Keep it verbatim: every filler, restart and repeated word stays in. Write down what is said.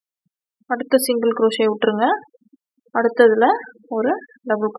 அடுத்த single crochet விட்டுருங்க. அடுத்ததுல ஒரு டபுள்